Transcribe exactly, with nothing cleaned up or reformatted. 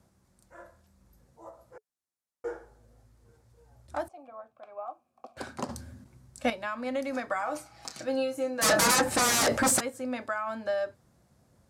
That seemed to work pretty well. Okay, now I'm going to do my brows. I've been using the Fit Precisely My Brow in the